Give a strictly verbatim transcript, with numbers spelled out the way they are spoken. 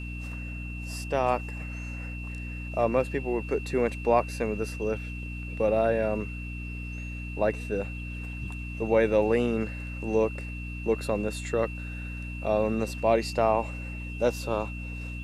stock. Uh, most people would put two inch blocks in with this lift, but I um, like the the way the lean look looks on this truck, uh, on this body style. That's uh,